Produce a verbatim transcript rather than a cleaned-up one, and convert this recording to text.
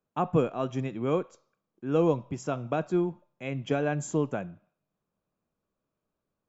Upper Aljunied Road, Lorong Pisang Batu and Jalan Sultan.